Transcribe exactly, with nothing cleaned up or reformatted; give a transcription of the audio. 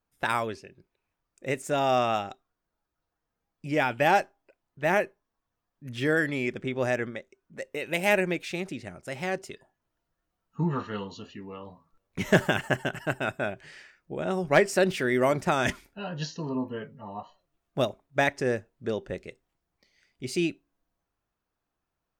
thousand. It's uh, yeah that that journey the people had to make. They had to make shanty towns. They had to. Hoovervilles, if you will. Well, right century, wrong time. Uh, just a little bit off. Well, back to Bill Pickett. You see,